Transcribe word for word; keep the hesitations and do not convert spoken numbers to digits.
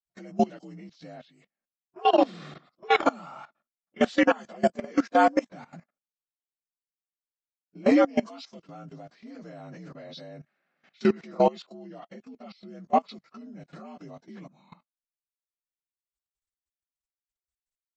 ajattele muuta kuin itseäsi. Oh, ah, jos sinä et ajattele yhtään mitään. Leijonien kasvot vääntyvät hirveään hirveeseen. Sylki roiskuu ja etutassujen paksut kynnet raapivat ilmaa.